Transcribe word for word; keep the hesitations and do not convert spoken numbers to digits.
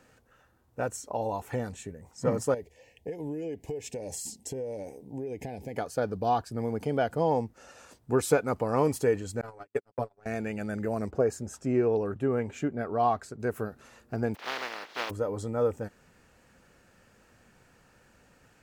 that's all offhand shooting. So mm-hmm. it's like, it really pushed us to really kind of think outside the box. And then when we came back home, we're setting up our own stages now, like getting up on a landing and then going and placing steel or doing, shooting at rocks at different, and then that was another thing.